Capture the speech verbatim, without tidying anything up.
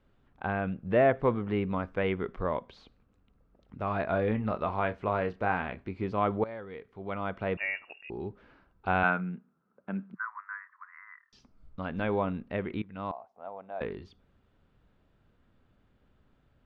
Um, they're probably my favourite props that I own, like the High Flyers bag, because I wear it for when I play basketball, um, and no one knows what it is. Like, no one ever even asks, no one knows.